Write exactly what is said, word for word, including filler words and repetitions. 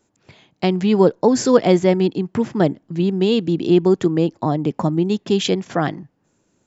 and we will also examine improvement we may be able to make on the communication front